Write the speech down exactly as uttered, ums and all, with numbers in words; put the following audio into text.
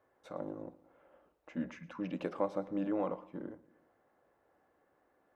C'est rien. Tu, tu touches des quatre-vingt-cinq millions alors que